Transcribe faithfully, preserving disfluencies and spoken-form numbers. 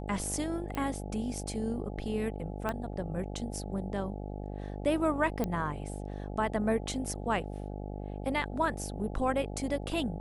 As soon as these two appeared in front of the merchant's window, they were recognized by the merchant's wife, and at once reported to the king.